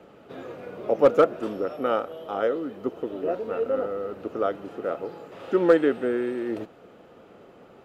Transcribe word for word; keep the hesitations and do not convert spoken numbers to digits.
अपरचट जुन घटना आयो दुःखको घटना दुःख लाग्दो कुरा हो त्यो मैले